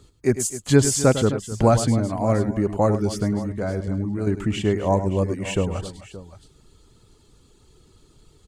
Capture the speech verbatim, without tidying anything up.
it's, it's just, just such, such a, a blessing and an honor to be a part of this thing with you guys, and we really appreciate all the love that you show us.